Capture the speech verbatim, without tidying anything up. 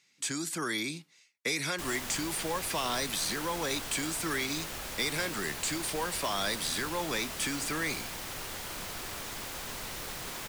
two three. eight hundred, two four five, zero eight two three. eight hundred, two four five, zero eight two three.